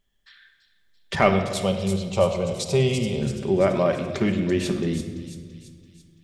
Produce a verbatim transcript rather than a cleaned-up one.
talents when he was in charge of N X T and all that, like including recently